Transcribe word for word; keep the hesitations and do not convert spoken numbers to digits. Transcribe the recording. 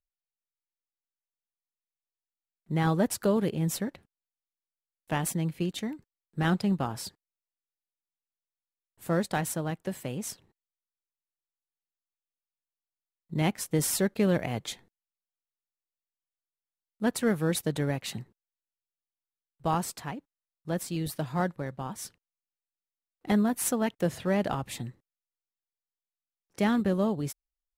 Now let's go to Insert, Fastening Feature, Mounting Boss. First, I select the face. Next, this circular edge. Let's reverse the direction. Boss type, let's use the hardware boss. And let's select the thread option. Down below we